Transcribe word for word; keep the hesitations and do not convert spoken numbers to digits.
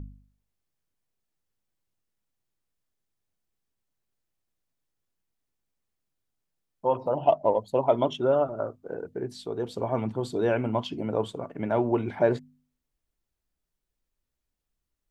هو بصراحة هو بصراحة الماتش ده، آه، فرقة السعودية بصراحة، المنتخب السعودية عمل ماتش جامد أوي بصراحة من أول الحارس.